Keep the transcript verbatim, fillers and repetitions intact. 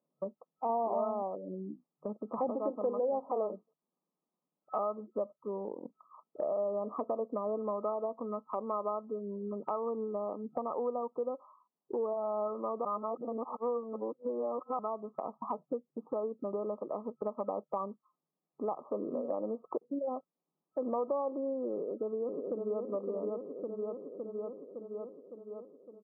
اه اه يعني كان في صاحبتي في الكلية وخلاص. اه بالظبط و... آه يعني حصلت معايا الموضوع ده، كنا اصحاب مع بعض من اول من سنة اولى وكده، وموضوع عملنا نحن مع بعض، فحسيت بشوية مجالة في الاخر كده فبعدت عنه. لا في ال... يعني مش كل الموضوع ليه ايجابيات وسلبيات برضه يعني.